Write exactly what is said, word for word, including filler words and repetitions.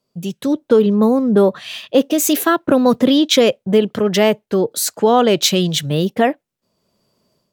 di tutto il mondo e che si fa promotrice del progetto Scuole Changemaker?